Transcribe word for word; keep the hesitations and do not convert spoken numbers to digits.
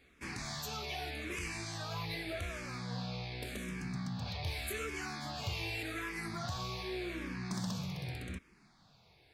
Too young for me to rock and roll.